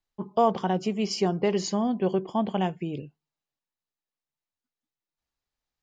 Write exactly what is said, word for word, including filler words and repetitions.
ordre à la division d'Elzon de reprendre la ville.